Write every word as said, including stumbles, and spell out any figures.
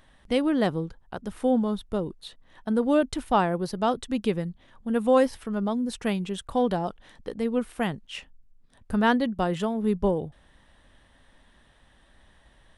They were levelled at the foremost boats, and the word to fire was about to be given when a voice from among the strangers called out that they were French, commanded by Jean Ribault.